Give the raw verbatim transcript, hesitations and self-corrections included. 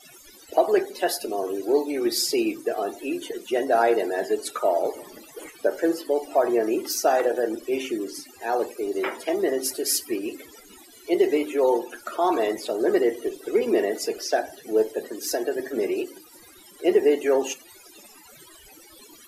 Public testimony will be received on each agenda item as it's called. The principal party on each side of an issue is allocated ten minutes to speak. Individual comments are limited to three minutes except with the consent of the committee. Individual